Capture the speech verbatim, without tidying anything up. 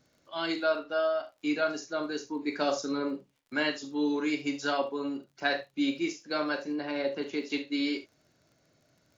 aylarda İran İslam Respublikasının məcburi hicabın tətbiqi istiqamətində həyata keçirdiyi